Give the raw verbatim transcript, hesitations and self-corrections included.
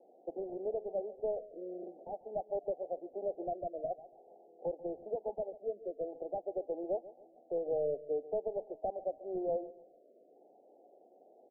Y mire que me dice, haz una foto de esas aceitunas y mándamelas, porque sigo compareciente con el fracaso que he tenido, pero que todos los que estamos aquí hoy